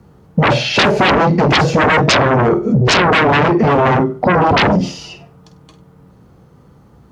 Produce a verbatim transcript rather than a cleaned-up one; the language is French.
La chefferie est assurée par le Djemboré et le Colibri.